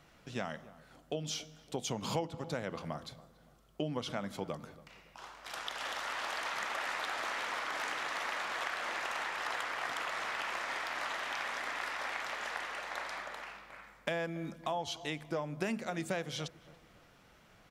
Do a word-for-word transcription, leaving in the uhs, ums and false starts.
jaar ons tot zo'n grote partij hebben gemaakt. Onwaarschijnlijk veel dank. En als ik dan denk aan die vijfenzestig...